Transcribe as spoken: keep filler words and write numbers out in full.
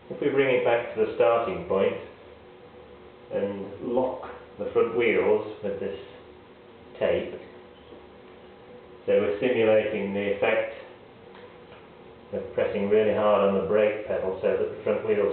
If we bring it back to the starting point and lock the front wheels with this tape, so we're simulating the effect of pressing really hard on the brake pedal so that the front wheels